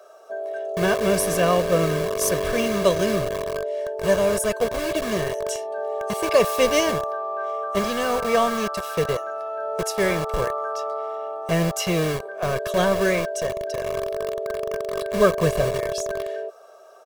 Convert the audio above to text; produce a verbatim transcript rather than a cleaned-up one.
Matt Mose's album Supreme Balloon that I was like, well, wait a minute. I think I fit in. And you know, we all need to fit in. It's very important. And to uh, collaborate and uh, work with others.